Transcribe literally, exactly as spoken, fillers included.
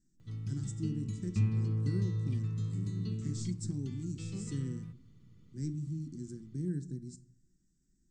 and I still didn't catch it. My girl caught it, and she told me, she said, maybe he is embarrassed that he's